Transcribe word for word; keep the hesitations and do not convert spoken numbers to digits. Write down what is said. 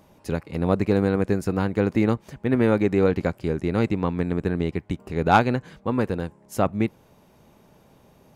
ඉතරක් එනවද කියලා මෙන්න මෙතන සඳහන් කරලා තියෙනවා. මෙන්න මේ වගේ දේවල් ටිකක් කියලා තියෙනවා. ඉතින් මම මෙන්න මෙතන මේක ටික් එක දාගෙන මම මෙතන submit